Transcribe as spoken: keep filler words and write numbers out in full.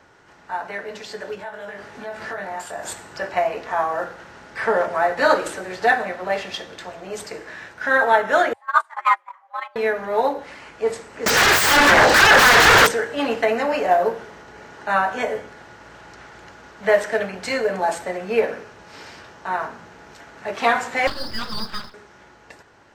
Uh, they're interested that we have another, you have current assets to pay our current liabilities. So there's definitely a relationship between these two. Current liabilities also have that one-year rule. It's, it's is there anything that we owe uh, it, that's going to be due in less than a year? Um, accounts payable